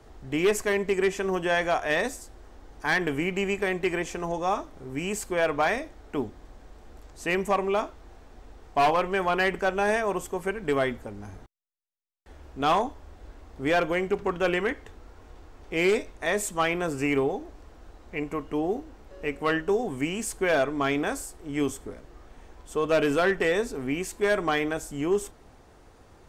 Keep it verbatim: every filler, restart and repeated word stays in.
ds का integration हो जाएगा s एंड v dv का इंटीग्रेशन होगा v square by two. Same formula, power में वन ऐड करना है और उसको फिर डिवाइड करना है। Now we are going to put the limit a s minus zero into two equal to v square minus u square. So the result is v square minus u